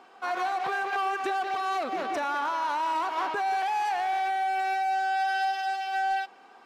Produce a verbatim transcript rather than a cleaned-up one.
रब मुझे पहुंचा